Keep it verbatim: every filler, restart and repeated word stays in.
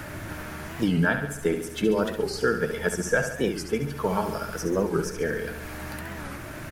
The United States Geological Survey has assessed the extinct koala as a low-risk area.